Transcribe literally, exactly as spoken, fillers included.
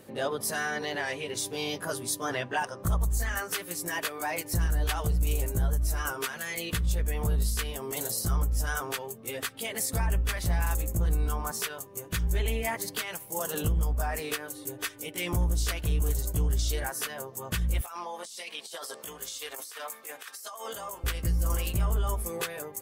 Double time and I hit a spin, cause we spun that block a couple times. If it's not the right time, it'll always be another time. I'm not even tripping, we'll just see them in the summertime, whoa, yeah. Can't describe the pressure I be putting on myself, yeah. Really, I just can't afford to lose nobody else, yeah. If they moving shaky, we just do the shit ourselves, well. If I'm moving shaky, Chelsea do the shit himself, yeah. Solo niggas on a YOLO for real.